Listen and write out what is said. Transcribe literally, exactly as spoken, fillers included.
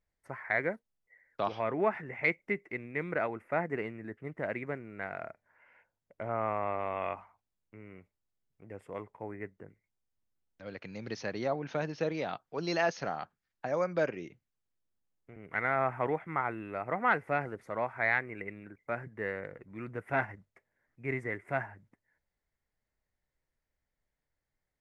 صح حاجة. صح. وهروح لحتة النمر او الفهد لان الاتنين تقريبا آه مم. ده سؤال قوي جدا. اقول لك النمر سريع والفهد سريع، قول لي الاسرع حيوان بري. مم. انا هروح مع ال... هروح مع الفهد بصراحة، يعني لان الفهد آه، بيقولوا ده فهد، جري زي الفهد.